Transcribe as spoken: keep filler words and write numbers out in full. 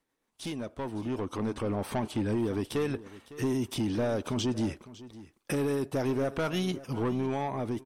Qui n'a pas voulu reconnaître l'enfant qu'il a eu avec elle et qui l'a congédié? Elle est arrivée à Paris, renouant avec